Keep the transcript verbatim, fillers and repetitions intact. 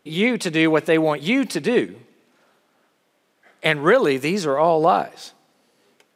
you to do what they want you to do. And really, these are all lies.